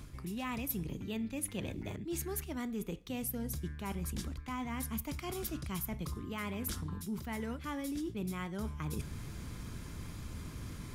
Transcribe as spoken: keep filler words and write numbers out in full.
peculiares ingredientes que venden, mismos que van desde quesos y carnes importadas hasta carnes de caza peculiares como búfalo, jabalí, venado, ave.